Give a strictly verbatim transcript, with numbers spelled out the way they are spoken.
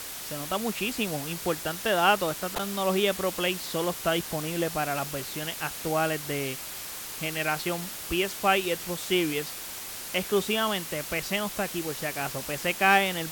Se nota muchísimo. Importante dato, esta tecnología de ProPlay solo está disponible para las versiones actuales de generación P S cinco y Xbox Series. Exclusivamente, P C no está aquí por si acaso. P C cae en el